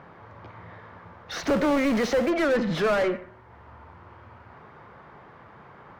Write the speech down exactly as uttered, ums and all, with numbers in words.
Что ты увидишь? Обиделась, Джой?